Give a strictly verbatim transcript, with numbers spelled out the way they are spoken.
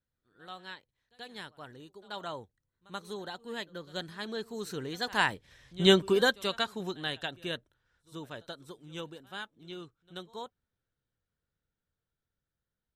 Lo ngại, các nhà quản lý cũng đau đầu. Mặc dù đã quy hoạch được gần hai mươi khu xử lý rác thải, nhưng quỹ đất cho các khu vực này cạn kiệt, dù phải tận dụng nhiều biện pháp như nâng cốt,